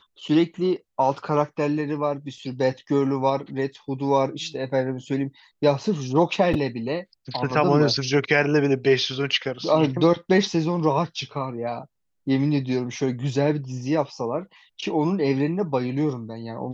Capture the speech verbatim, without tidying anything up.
Sürekli alt karakterleri var. Bir sürü Batgirl'ü var. Red Hood'u var. İşte efendim söyleyeyim. Ya sırf Joker'le bile Tam anladın onu mı? diyorsun. Joker'le bile beş sezon çıkarırsın. Yani dört beş sezon rahat çıkar ya. Yemin ediyorum şöyle güzel bir dizi yapsalar ki onun evrenine bayılıyorum ben yani.